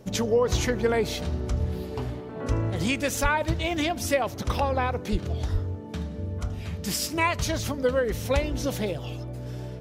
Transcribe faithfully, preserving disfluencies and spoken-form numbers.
towards tribulation. And he decided in himself to call out a people, to snatch us from the very flames of hell.